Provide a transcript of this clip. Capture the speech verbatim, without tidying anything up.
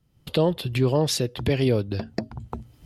Importante durant cette période.